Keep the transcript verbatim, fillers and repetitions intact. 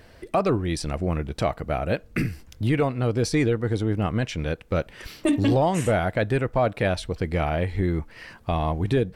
The other reason I've wanted to talk about it, you don't know this either because we've not mentioned it, but long back I did a podcast with a guy who uh, we did